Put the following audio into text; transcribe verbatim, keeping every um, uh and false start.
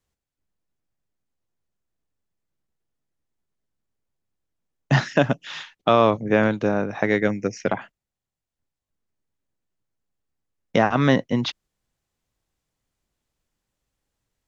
اه بيعمل ده, ده حاجة جامدة الصراحة. يا عم إن